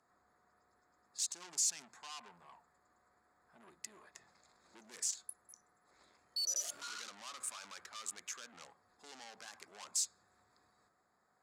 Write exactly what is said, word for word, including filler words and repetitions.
Still the same problem, though. How do we do it? With this. We're gonna modify my cosmic treadmill. Pull them all back at once.